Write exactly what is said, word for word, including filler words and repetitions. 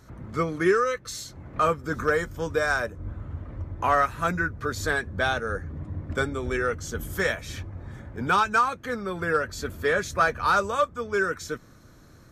The lyrics of the Grateful Dead are one hundred percent better than the lyrics of Phish. And not knocking the lyrics of Phish, like I love the lyrics of